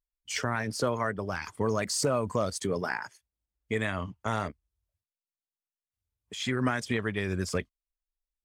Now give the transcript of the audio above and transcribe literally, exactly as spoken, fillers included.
trying so hard to laugh. We're like so close to a laugh, you know? Um, she reminds me every day that it's like